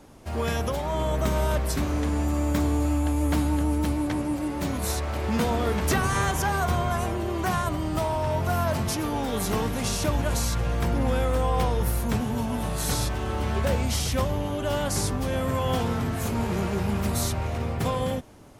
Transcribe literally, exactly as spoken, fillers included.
With all the tools, more dazzling than all the jewels. Oh, they showed us we're all fools. They showed us we're all fools. Oh.